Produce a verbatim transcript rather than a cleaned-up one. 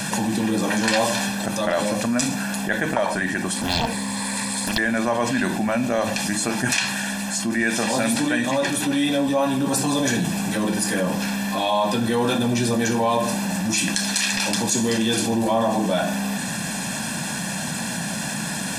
pokud to bude zaměřovat. Tak, tak práce tam nem... Jaké práce, když je to studie? Studie je nezávazný dokument a výsledky studie tam ale, tu studii, ale tu studii neudělá nikdo bez toho zaměření geodetického. A ten geodet nemůže zaměřovat v buši. On potřebuje vidět z bodu A na bod B.